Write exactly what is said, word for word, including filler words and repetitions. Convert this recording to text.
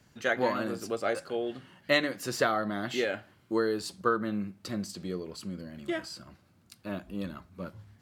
Jack well, Daniels was, was ice cold. And it's a sour mash. Yeah. Whereas bourbon tends to be a little smoother anyway. Yeah. So, uh, you know, but